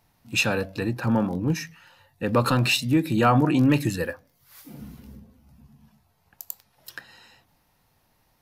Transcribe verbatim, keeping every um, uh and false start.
işaretleri tamam olmuş. E, bakan kişi diyor ki yağmur inmek üzere.